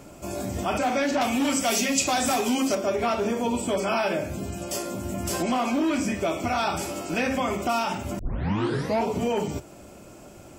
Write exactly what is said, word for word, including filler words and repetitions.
Através da música a gente faz a luta, tá ligado? Revolucionária. Uma música pra levantar qual o povo.